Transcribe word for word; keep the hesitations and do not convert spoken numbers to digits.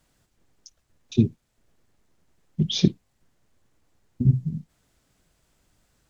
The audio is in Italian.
Sì, sì.